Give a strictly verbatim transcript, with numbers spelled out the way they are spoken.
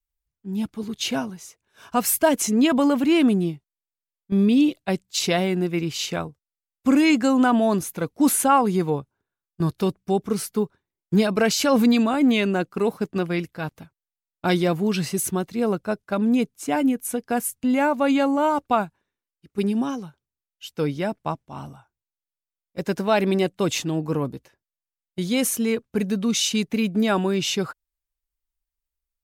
Не получалось, а встать не было времени. Ми отчаянно верещал. Прыгал на монстра, кусал его, но тот попросту не обращал внимания на крохотного Эльката. А я в ужасе смотрела, как ко мне тянется костлявая лапа, и понимала, что я попала. Эта тварь меня точно угробит. Если предыдущие три дня мы еще